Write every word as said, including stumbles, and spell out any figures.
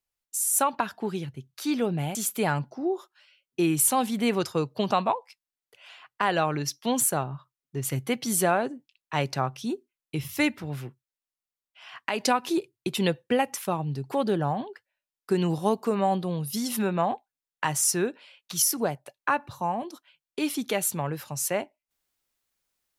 sans parcourir des kilomètres, assister à un cours et sans vider votre compte en banque? Alors le sponsor de cet épisode, italki, est fait pour vous. italki est une plateforme de cours de langue que nous recommandons vivement à ceux qui souhaitent apprendre efficacement le français